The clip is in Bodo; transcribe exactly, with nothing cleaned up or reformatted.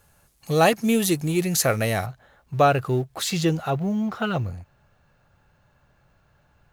लाइभ मिउजिकनि रिंसारनाया बारखौ खुसिजों आबुं खालामो।